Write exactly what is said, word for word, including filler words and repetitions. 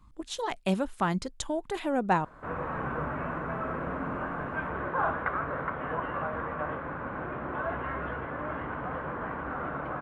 What shall I ever find to talk to her about?